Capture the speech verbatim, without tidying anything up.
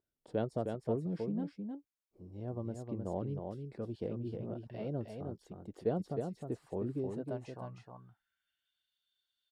zweiundzwanzig Folgen. Ja, wenn man es ja, genau nimmt, glaube ich eigentlich einundzwanzig. Die zweiundzwanzigste Folge ist ja dann schon